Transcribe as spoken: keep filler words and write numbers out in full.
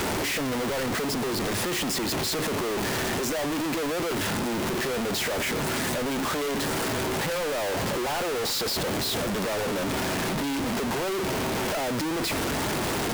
regarding principles of efficiency specifically is that we can get rid of the pyramid structure and we create parallel, lateral systems of development. The, the great uh, dematerialization